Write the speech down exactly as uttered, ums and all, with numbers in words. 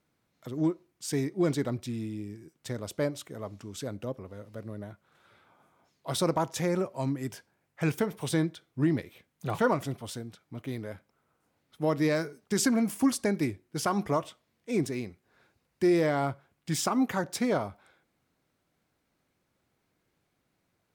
Altså uanset om de taler spansk, eller om du ser en dub, eller hvad, hvad det nu end er. Og så er der bare tale om et halvfems procent remake. Nå. femoghalvfems procent måske endda. Hvor det er, det er simpelthen fuldstændig det samme plot. En til en. Det er de samme karakterer,